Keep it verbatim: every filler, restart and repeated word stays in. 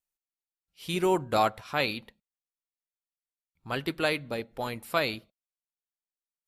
hero.height multiplied by zero point five